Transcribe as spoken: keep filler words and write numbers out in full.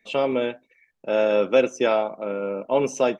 Wersja on-site